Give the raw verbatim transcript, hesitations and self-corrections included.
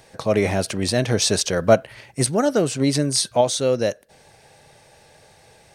Claudia has to resent her sister. But is one of those reasons also that